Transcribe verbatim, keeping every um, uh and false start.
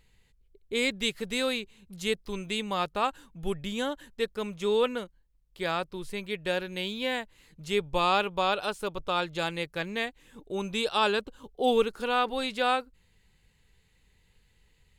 एह् दिखदे होई जे तुं'दी माता बुड्ढियां ते कमजोर न, क्या तुसें गी डर नेईं ऐ जे बार-बार अस्पताल जाने कन्नै उं'दी हालत होर खराब होई जाह्‌ग?